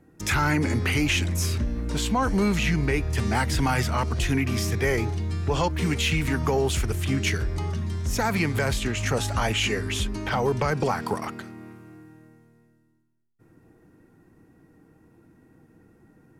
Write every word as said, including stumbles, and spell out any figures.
time and patience. The smart moves you make to maximize opportunities today will help you achieve your goals for the future. Savvy investors trust iShares, powered by BlackRock.